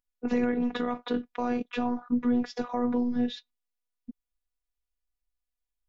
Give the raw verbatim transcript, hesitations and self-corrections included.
They are interrupted by John, who brings the horrible news.